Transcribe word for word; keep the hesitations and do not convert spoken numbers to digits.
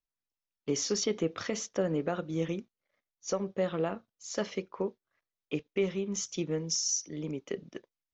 Les sociétés Preston et Barbieri, Zamperla, Safeco et Perrin Stevens Ltd.